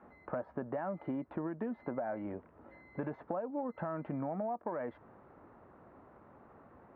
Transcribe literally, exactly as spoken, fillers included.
Press the down key to reduce the value. The display will return to normal operation.